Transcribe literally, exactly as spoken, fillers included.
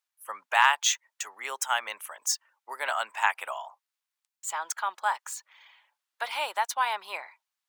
From batch to real-time inference, we're going to unpack it all. Sounds complex. But hey, that's why I'm here.